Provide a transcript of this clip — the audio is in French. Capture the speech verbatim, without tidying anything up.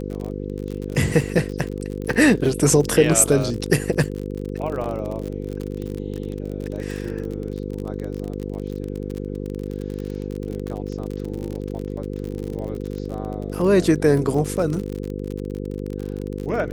Je te sens très Et, nostalgique. Euh, oh là là, oui, le vinyle, la queue au magasin pour acheter le, le quarante-cinq tours, trente-trois tours, tout ça. Ah ouais, tu étais un grand fan, hein? Ouais, mais